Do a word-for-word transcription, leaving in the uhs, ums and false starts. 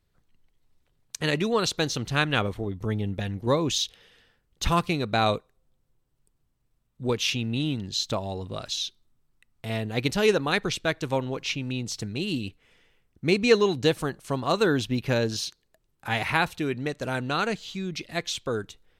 And I do want to spend some time now before we bring in Ben Gross talking about what she means to all of us. And I can tell you that my perspective on what she means to me may be a little different from others because I have to admit that I'm not a huge expert